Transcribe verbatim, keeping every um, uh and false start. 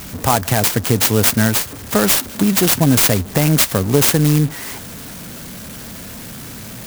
Podcast for Kids listeners. First, we just want to say thanks for listening.